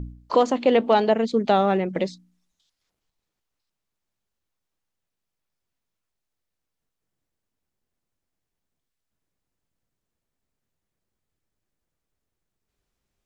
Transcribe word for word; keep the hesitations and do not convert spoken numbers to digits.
cosas que le puedan dar resultados a la empresa.